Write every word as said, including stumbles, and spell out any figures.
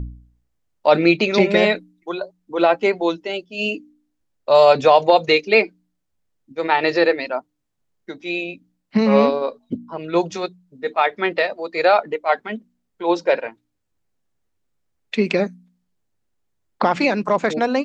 और meeting room ठीक है। में बुला, बुला के बोलते हैं कि जॉब वॉब देख ले, जो मैनेजर है मेरा, क्योंकि अ, हम्म हम्म। हम लोग जो डिपार्टमेंट है वो तेरा डिपार्टमेंट क्लोज कर रहे हैं। ठीक है। काफी तो अनप्रोफेशनल नहीं